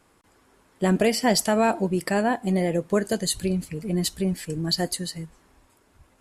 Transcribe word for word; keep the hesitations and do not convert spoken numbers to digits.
La empresa estaba ubicada en el Aeropuerto de Springfield en Springfield, Massachusetts.